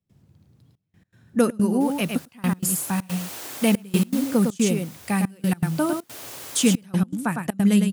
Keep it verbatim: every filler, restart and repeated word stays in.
Đội ngũ Epoch Times Spy đem đến những câu chuyện ca ngợi lòng tốt, truyền thống và tâm linh,